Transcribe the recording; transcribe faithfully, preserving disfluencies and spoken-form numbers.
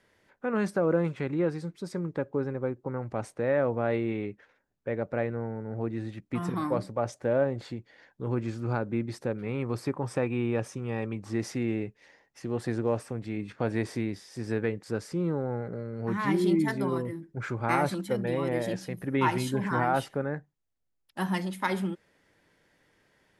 Vai no restaurante ali, às vezes não precisa ser muita coisa, né? Vai comer um pastel, vai. Pega pra ir num, num rodízio de pizza que eu gosto Aham. bastante, no rodízio do Habib's também. Você consegue, assim, é, me dizer se, se vocês gostam de, de fazer esses, esses eventos assim, um, um Ah, a gente rodízio, adora. um É, a churrasco gente também. adora. A É, é gente sempre faz bem-vindo um churrasco. churrasco, né? Aham, a gente faz muito.